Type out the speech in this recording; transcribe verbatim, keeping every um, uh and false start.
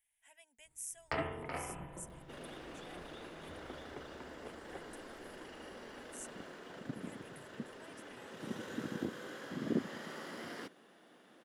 Having been so long out of service, I began traveling.